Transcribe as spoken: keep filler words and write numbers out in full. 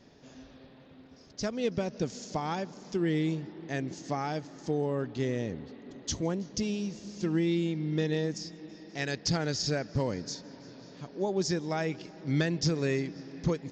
Tell me about the five three and five four games. twenty-three minutes and a ton of set points. What was it like mentally putting